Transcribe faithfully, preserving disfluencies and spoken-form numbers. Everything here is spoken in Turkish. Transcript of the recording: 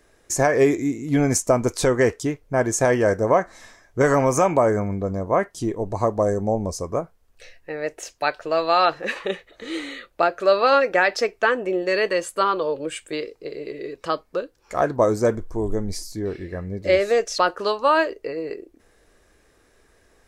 Her, Yunanistan'da çöreki neredeyse her yerde var. Ve Ramazan bayramında ne var ki o bahar bayramı olmasa da? Evet, baklava. Baklava gerçekten dillere destan olmuş bir e, tatlı. Galiba özel bir program istiyor İrem, ne diyorsun? Evet, baklava e,